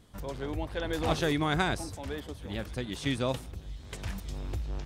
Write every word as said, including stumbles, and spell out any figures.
Bon, je vais vous montrer la maison. I'll show you my house. You have to take your shoes off.